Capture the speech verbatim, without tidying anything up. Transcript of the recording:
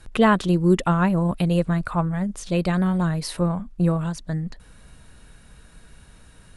Gladly would I or any of my comrades lay down our lives for your husband.